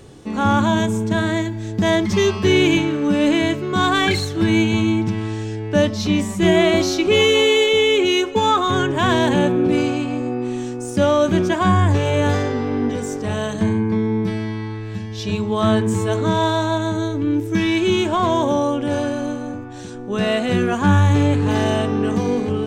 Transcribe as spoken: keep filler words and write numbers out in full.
pastime than to be with my sweet, but she says she won't have me, so that I understand. She wants some freeholder where I have no